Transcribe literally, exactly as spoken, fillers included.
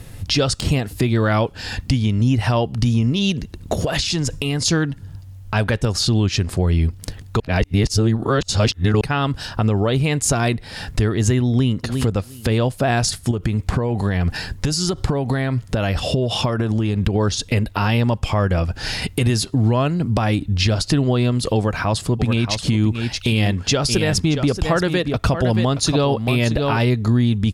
just can't figure out? Do you need help? Do you need questions answered? I've got the solution for you. Go to ideas dot com. On the right-hand side, there is a link for the Fail Fast Flipping program. This is a program that I wholeheartedly endorse and I am a part of. It is run by Justin Williams over at House Flipping, H, Q, H Q, and Justin and asked me to be a part of it a couple of months ago, and I agreed because